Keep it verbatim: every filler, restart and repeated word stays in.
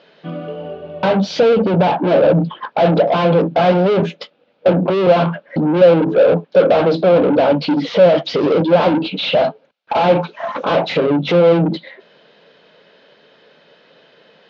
I'd say to that man, I, I, I lived and grew up in Yeovil, but I was born in nineteen thirty in Lancashire. I actually joined